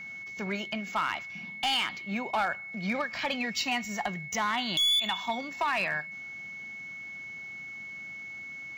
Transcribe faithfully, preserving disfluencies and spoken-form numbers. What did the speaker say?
three, and five. And you are, you are cutting your chances of dying in a home fire